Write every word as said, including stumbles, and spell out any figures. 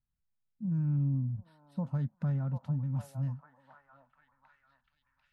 うん、そらいっぱいあると思いますね。